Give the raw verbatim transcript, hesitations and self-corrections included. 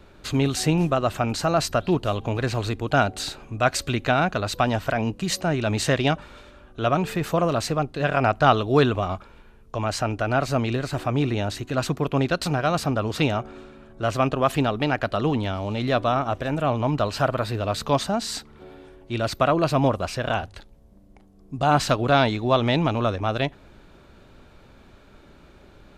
dos mil cinc va defensar l'Estatut al Congrés dels Diputats. Va explicar que l'Espanya franquista i la misèria la van fer fora de la seva terra natal, Huelva, com a centenars de milers de famílies, i que les oportunitats negades a Andalusia les van trobar finalment a Catalunya, on ella va aprendre el nom dels arbres i de les coses i les paraules amor de Serrat. Va assegurar igualment, Manuela de Madre,